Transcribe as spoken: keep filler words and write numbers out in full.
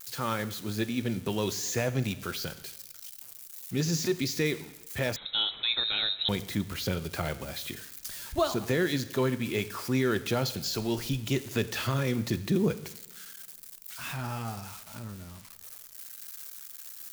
times was it even below seventy percent. Mississippi State passed zero point two percent of the time last year. Well, so there is going to be a clear adjustment. So will he get the time to do it? Uh, I don't know.